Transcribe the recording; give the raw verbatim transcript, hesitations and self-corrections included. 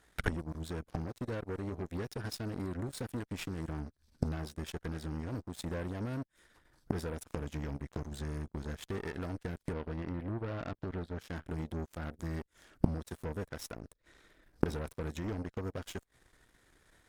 طی بروز ابهاماتی درباره هویت حسن ایرلو سفیر پیشین ایران نزد شبه نظامیان حوثی در یمن، وزارت خارجه آمریکا روز گذشته اعلام کرد که آقای ایرلو و عبدالرضا شهلایی دو فرد متفاوت هستند. وزارت خارجه آمریکا به بخش